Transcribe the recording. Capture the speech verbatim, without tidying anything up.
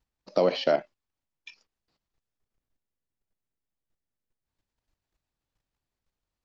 خطة وحشة يعني.